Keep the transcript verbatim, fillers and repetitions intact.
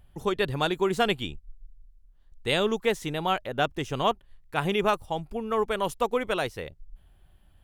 মোৰ সৈতে ধেমালি কৰিছা নেকি? তেওঁলোকে চিনেমাৰ এডাপটেশ্যনত কাহিনীভাগ সম্পূৰ্ণৰূপে নষ্ট কৰি পেলাইছে।